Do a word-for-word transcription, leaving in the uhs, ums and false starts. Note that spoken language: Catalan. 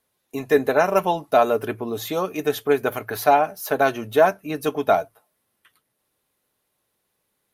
Intentarà revoltar la tripulació i després de fracassar serà jutjat i executat.